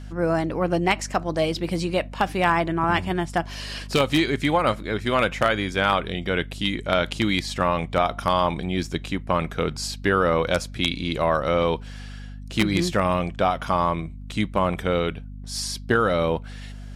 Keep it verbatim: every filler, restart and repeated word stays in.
ruined, or the next couple days because you get puffy eyed and all that kind of stuff. So if you if you want to if you want to try these out, and you go to Q, uh, Q E strong dot com and use the coupon code Spero, S P E R O, Q E strong dot com, coupon code Spero.